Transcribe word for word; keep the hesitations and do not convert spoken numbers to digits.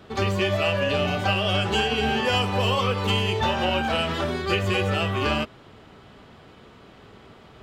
Ty si zaviazaný ako ti pomôžem, ty si zaviazaný.